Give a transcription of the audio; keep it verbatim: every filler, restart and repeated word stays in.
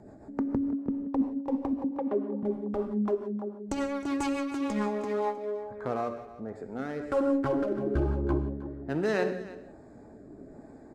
Cut off makes it nice. And then